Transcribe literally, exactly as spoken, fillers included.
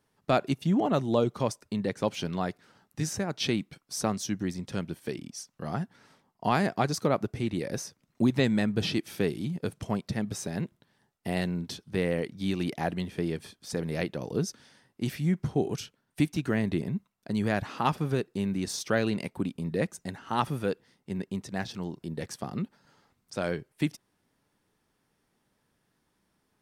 But if you want a low-cost index option, like this is how cheap Sunsuper is in terms of fees, right? I, I just got up the P D S with their membership fee of zero point one zero percent and their yearly admin fee of seventy-eight dollars. If you put fifty grand in and you had half of it in the Australian equity index and half of it in the international index fund, so fifty